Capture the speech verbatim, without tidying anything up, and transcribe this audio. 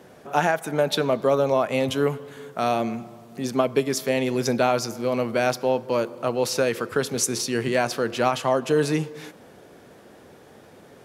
I have to mention my brother-in-law, Andrew. Um, he's my biggest fan. He lives and dies with Villanova basketball, but I will say for Christmas this year, he asked for a Josh Hart jersey.